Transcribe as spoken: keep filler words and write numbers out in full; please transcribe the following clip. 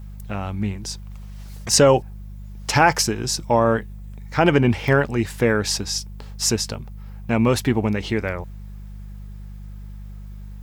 uh, means. So taxes are kind of an inherently fair sy- system. Now, most people, when they hear that,